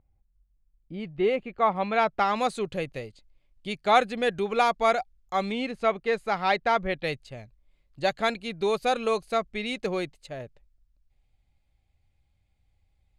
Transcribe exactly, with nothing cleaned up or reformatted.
ई देखि कऽ हमरा तामस उठैत अछि कि कर्जमे डूबला पर अमीरसभकेँ सहायता भेटैत छनि जखन कि दोसर लोकसभ पीड़ित होइत छथि।